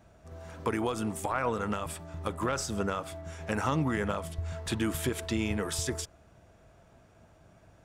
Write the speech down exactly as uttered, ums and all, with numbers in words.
But he wasn't violent enough, aggressive enough, and hungry enough to do fifteen or sixteen.